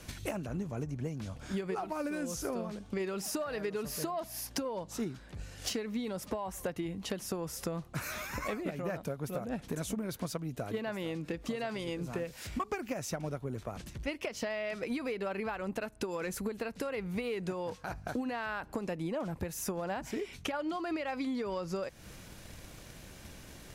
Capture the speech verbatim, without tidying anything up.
e andando in Valle di Blegno. Io vedo la Valle del Sole. Vedo il sole, eh, vedo il sosto. Sì. Cervino, spostati, c'è il sosto. È vero. L'hai detto, eh, questa, detto. Te ne assumi responsabilità. Pienamente, pienamente. Esatto. Ma perché siamo da quelle parti? Perché c'è, io vedo arrivare un trattore, su quel trattore vedo una contadina, una persona, sì? che ha un nome meraviglioso.